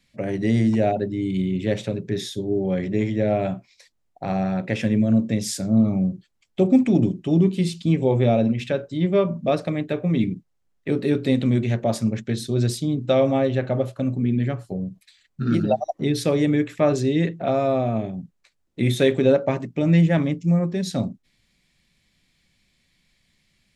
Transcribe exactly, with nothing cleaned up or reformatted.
para desde a área de gestão de pessoas, desde a, a questão de manutenção. Estou com tudo, tudo que, que envolve a área administrativa, basicamente está comigo. Eu, eu tento meio que repassando para as pessoas assim e tal, mas acaba ficando comigo da mesma forma. E lá Uhum. eu só ia meio que fazer a. Eu só ia cuidar da parte de planejamento e manutenção.